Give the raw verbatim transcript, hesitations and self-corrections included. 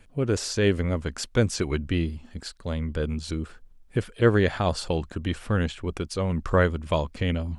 "What a saving of expense it would be," exclaimed Ben Zoof, "if every household could be furnished with its own private volcano.